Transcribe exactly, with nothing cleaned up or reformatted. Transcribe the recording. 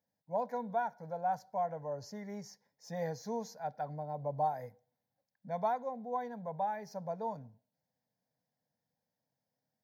Welcome back to the last part of our series, Si Jesus at ang mga babae. Nabago ang buhay ng babae sa balon.